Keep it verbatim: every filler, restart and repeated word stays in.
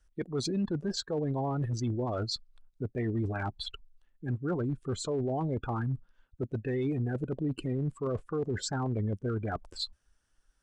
It was into this going on as he was that they relapsed, and really for so long a time that the day inevitably came for a further sounding of their depths.